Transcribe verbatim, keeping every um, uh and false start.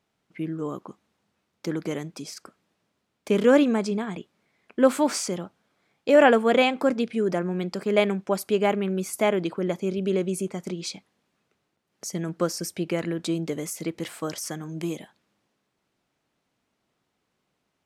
più il luogo, te lo garantisco. Terrori immaginari, lo fossero, e ora lo vorrei ancor di più dal momento che lei non può spiegarmi il mistero di quella terribile visitatrice. Se non posso spiegarlo, Jane deve essere per forza non vera.